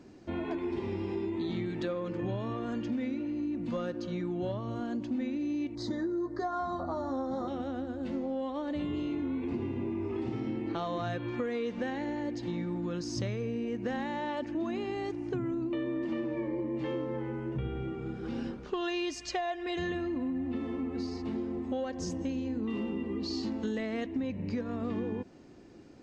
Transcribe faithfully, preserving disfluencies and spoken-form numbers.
You don't want me, but you want me to go on wanting you. How I pray that you will say that we're through. Please turn me loose. What's the use? Let me go.